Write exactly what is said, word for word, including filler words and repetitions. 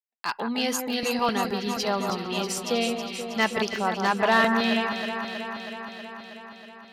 a umiestnili ho na viditeľnom mieste, napríklad na bráne